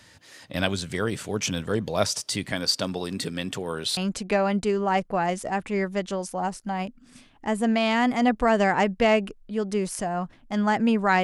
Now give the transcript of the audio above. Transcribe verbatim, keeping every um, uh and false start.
And I was very fortunate, very blessed to kind of stumble into mentors. To go and do likewise after your vigils last night. As a man and a brother, I beg you'll do so, and let me write